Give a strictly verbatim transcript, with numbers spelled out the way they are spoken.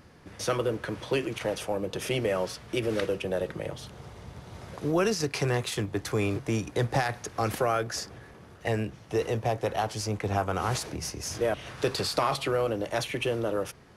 Some of them completely transform into females, even though they're genetic males. What is the connection between the impact on frogs and the impact that atrazine could have on our species? Yeah, the testosterone and the estrogen that are